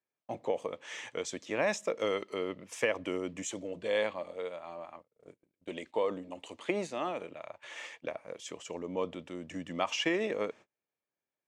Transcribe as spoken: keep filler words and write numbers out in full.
encore euh, ce qui reste, euh, euh, faire de, du secondaire euh, à, de l'école une entreprise, hein, la, la, sur, sur le mode de, du, du marché. Euh,